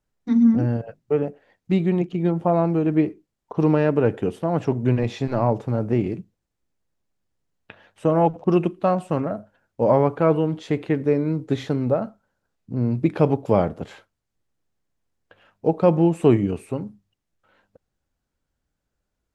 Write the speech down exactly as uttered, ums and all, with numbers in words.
Hı hı. Ee, böyle bir gün iki gün falan böyle bir kurumaya bırakıyorsun ama çok güneşin altına değil. Sonra o kuruduktan sonra o avokadonun çekirdeğinin dışında hmm, bir kabuk vardır. O kabuğu soyuyorsun.